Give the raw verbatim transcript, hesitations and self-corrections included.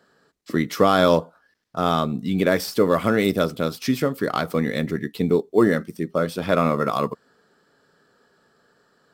free trial. Um, you can get access to over one hundred eighty thousand titles to choose from for your iPhone, your Android, your Kindle, or your M P three player. So head on over to Audible.